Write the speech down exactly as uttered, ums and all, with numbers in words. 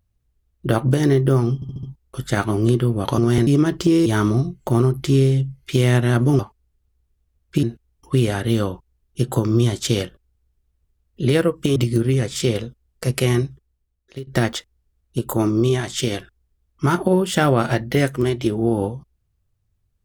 dok bene dong ochako ngido woko ngwen gima tye yamo kono tye pyere abongo pin wi aryo i kom mia acel liero piny digri acel keken litac i kom mia acel ma o shawa adek me diwor